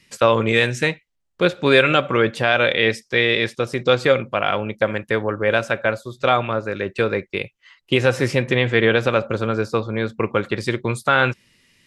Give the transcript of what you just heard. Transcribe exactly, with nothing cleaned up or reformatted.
estadounidense, pues pudieron aprovechar este, esta situación para únicamente volver a sacar sus traumas del hecho de que quizás se sienten inferiores a las personas de Estados Unidos por cualquier circunstancia